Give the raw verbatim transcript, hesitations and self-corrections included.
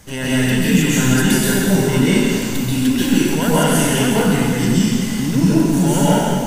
Et il y a quelque chose de totalement donné, qui dit tous les coins, dans les coins du pays, nous pouvons